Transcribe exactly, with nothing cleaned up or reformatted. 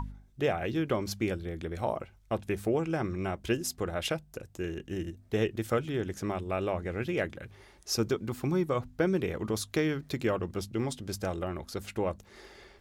det är ju de spelregler vi har. Att vi får lämna pris på det här sättet. I, i, det, det följer ju liksom alla lagar och regler. Så då, då får man ju vara öppen med det. Och då ska ju, tycker jag, då, då måste beställaren också förstå att